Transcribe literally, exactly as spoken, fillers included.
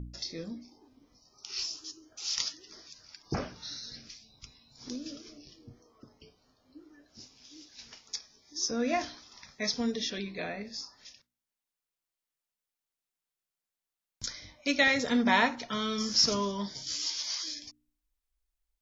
two. So yeah, I just wanted to show you guys. Hey guys, I'm back. Um, so